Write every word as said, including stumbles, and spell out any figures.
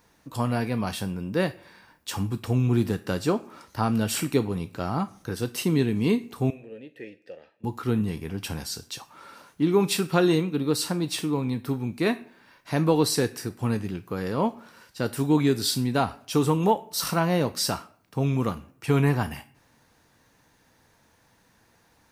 건하게 마셨는데 전부 동물이 됐다죠. 다음날 술 깨보니까. 그래서 팀 이름이 동물원이 돼 있더라. 뭐 그런 얘기를 전했었죠. 일공칠팔 님 그리고 삼이칠공 님 두 분께 햄버거 세트 보내드릴 거예요. 자, 두 곡 이어 듣습니다. 조성모 사랑의 역사, 동물원, 변해가네.